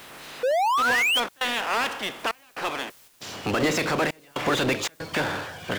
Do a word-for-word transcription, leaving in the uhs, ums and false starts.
बात करते हैं आज की ताजा खबरें। बजे से खबर है जहां पुलिस अधीक्षक